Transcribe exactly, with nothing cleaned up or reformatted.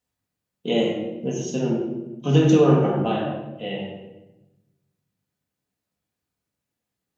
예. 그래서 저는 부정적으로는 안 봐요. 예.